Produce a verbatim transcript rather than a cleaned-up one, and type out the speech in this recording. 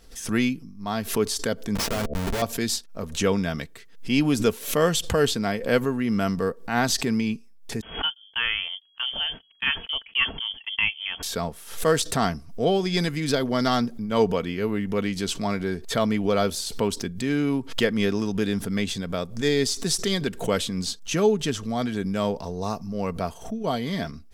Three, my foot stepped inside the office of Joe Nemec. He was the first person I ever remember asking me to self. First time. All the interviews I went on, nobody. Everybody just wanted to tell me what I was supposed to do, get me a little bit of information about this, the standard questions. Joe just wanted to know a lot more about who I am.